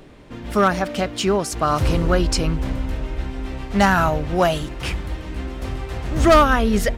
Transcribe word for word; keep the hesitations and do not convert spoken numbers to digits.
for I have kept your spark in waiting. Now wake. Rise